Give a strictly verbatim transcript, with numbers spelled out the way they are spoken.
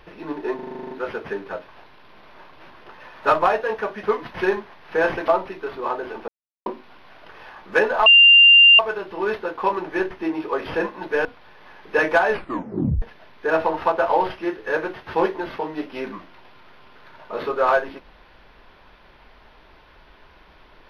ihnen irgendwas erzählt hat. Dann weiter in Kapitel fünfzehn, Vers zwanzig des Johannes-Evangeliums. Wenn aber der Tröster kommen wird, den ich euch senden werde, der Geist, der vom Vater ausgeht, er wird Zeugnis von mir geben. Also der Heilige